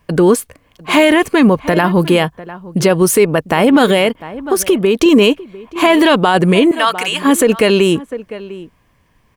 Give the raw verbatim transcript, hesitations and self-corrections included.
دوست حیرت میں مبتلا ہو گیا جب اسے بتائے بغیر اس کی بیٹی نے حیدرآباد میں نوکری حاصل کر لی۔